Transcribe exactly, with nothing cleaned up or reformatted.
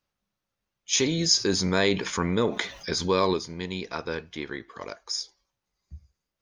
Cheese is made from milk as well as many other dairy products.